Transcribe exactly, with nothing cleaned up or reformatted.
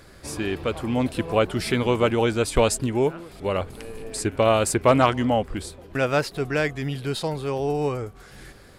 C'est pas tout le monde qui pourrait toucher une revalorisation à ce niveau. Voilà, c'est pas, c'est pas un argument en plus. La vaste blague des mille deux cents euros, euh,